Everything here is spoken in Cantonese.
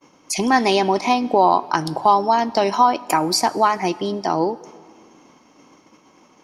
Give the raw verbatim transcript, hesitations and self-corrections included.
請問你有冇聽過銀礦灣對開九室灣喺邊度